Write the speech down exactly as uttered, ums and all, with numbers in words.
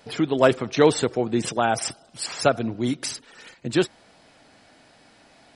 through the life of Joseph over these last seven weeks. And just